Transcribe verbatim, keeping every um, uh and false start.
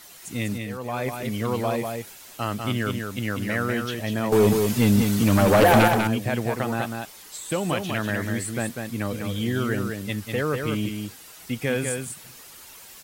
in, in their life, life, in your life, life um, um, in your in your, in your in marriage. marriage. I know in, in, in you know my wife yeah, and I, we've had to work, work on, that. on that so much so in our marriage. We spent you know a year in, in, in therapy because